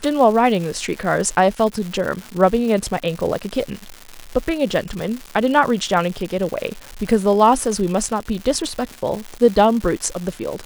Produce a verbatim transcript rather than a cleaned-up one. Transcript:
Often while riding the streetcars, I felt a germ rubbing against my ankle like a kitten. But being a gentleman, I did not reach down and kick it away, because the law says we must not be disrespectful to the dumb brutes of the field.